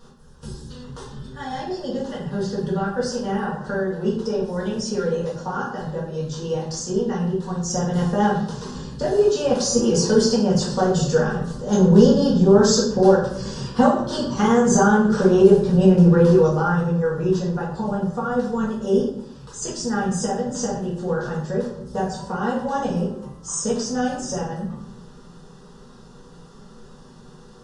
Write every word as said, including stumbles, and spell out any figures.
Hi, I'm Amy Goodman, host of Democracy Now! Heard weekday mornings here at eight o'clock on W G X C ninety point seven F M. W G X C is hosting its pledge drive, and we need your support. Help keep hands-on creative community radio alive in your region by calling five one eight, six nine seven, seven four zero zero. That's five one eight, six nine seven,